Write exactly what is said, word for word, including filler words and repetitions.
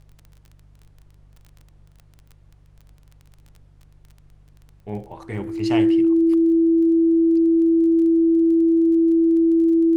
我我可以我可以下一题了。